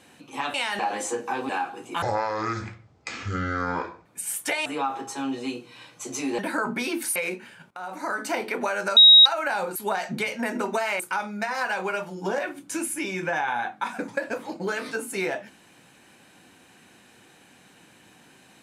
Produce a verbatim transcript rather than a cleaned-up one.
have and that. I said, I would that with you. I can't stand the opportunity to do that. Her beef of her taking one of those photos, what, getting in the way. I'm mad. I would have lived to see that. I would have lived to see it.